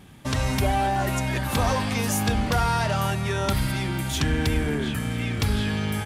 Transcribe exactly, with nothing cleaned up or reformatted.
Focus the bright on your future.